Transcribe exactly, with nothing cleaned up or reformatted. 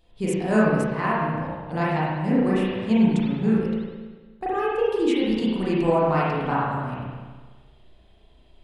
His own is admirable, and I have no wish for him to remove it. But I think he should be equally broad-minded about mine.